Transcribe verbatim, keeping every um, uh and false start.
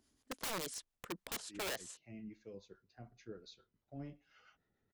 The thing is preposterous. You can you feel a certain temperature at a certain point.